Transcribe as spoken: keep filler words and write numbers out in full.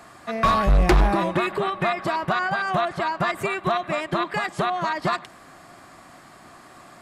Comigo perde a bala, ou já vai se envolvendo cachorra. Já